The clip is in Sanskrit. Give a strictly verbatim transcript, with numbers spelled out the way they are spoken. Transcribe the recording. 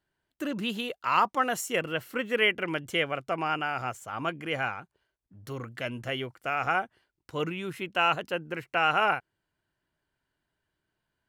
त्रिभिः आपणस्य रेफ्रिजिरेटर् मध्ये वर्तमानाः सामग्र्यः दुर्गन्धयुक्ताः पर्युषिताः च दृष्टाः।